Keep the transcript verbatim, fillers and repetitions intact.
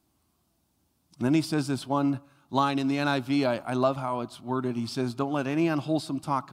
And then he says this one line in the N I V, I, I love how it's worded. He says, don't let any unwholesome talk